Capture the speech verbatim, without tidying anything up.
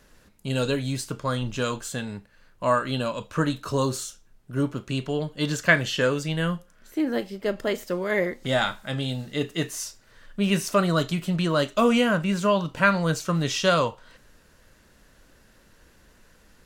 you know, they're used to playing jokes and are, you know, a pretty close group of people. It just kind of shows, you know? Seems like a good place to work. Yeah, I mean, it, it's, I mean, it's funny, like, you can be like, oh yeah, these are all the panelists from this show.